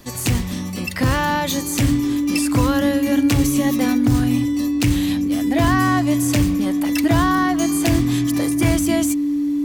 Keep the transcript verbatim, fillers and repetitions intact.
Мне кажется, не скоро вернусь я домой. Мне нравится, мне так нравится, что здесь есть